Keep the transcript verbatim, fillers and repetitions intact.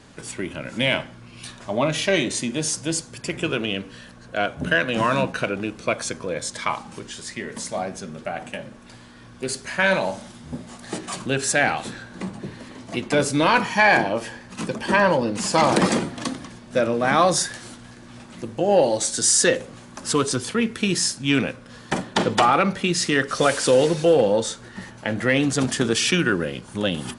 three hundred. Now, I want to show you, see this, this particular medium, uh, apparently Arnold cut a new plexiglass top, which is here, it slides in the back end. This panel lifts out. It does not have the panel inside that allows the balls to sit. So it's a three-piece unit. The bottom piece here collects all the balls and drains them to the shooter lane.